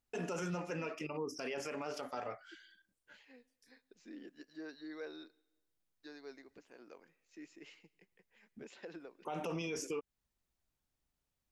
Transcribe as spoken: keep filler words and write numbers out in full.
Entonces no, pues no, aquí no me gustaría ser más chaparro. Sí, yo, yo, yo igual, yo igual digo pesar el doble. Sí, sí, pesar el doble. ¿Cuánto mides tú?